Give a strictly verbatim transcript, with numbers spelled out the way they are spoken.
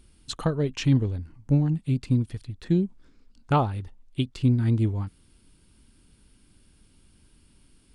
Cartwright Chamberlain, born eighteen fifty-two, died eighteen ninety-one.